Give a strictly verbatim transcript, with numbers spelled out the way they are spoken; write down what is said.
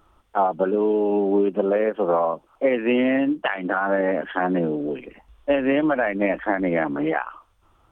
အာဘလို့ဝေတယ်လဲဆိုတော့ဧည့်သည်တိုင်ထားတဲ့အခန်းတွေကိုဝေတယ်ဧည့်သည်မတိုင်တဲ့အခန်းတွေကမရ